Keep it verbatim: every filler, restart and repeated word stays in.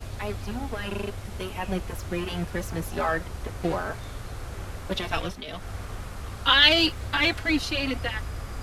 I do like that they had like this raiding Christmas yard decor, which I thought was new. I I appreciated that.